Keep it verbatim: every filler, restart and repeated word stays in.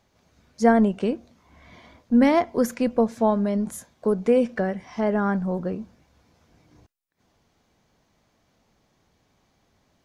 यानी कि मैं उसकी परफॉर्मेंस को देखकर हैरान हो गई।